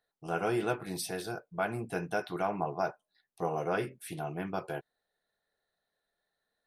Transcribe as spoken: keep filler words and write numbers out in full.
L'heroi i la princesa van intentar aturar el malvat, però l'heroi finalment va perdre.